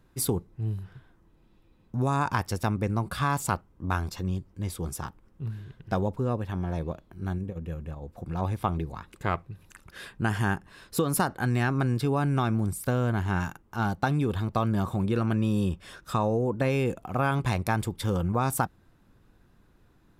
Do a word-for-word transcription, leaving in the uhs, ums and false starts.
ที่สุดว่าอาจจะจำเป็นต้องฆ่าสัตว์บางชนิดในสวนสัตว์แต่ว่าเพื่อเอาไปทำอะไรวะนั้นเดี๋ยวเดี๋ยวเดี๋ยวผมเล่าให้ฟังดีกว่าครับนะฮะสวนสัตว์อันเนี้ยมันชื่อว่านอยมุนสเตอร์นะฮะตั้งอยู่ทางตอนเหนือของเยอรมนีเขาได้ร่างแผนการฉุกเฉินว่าสัตว์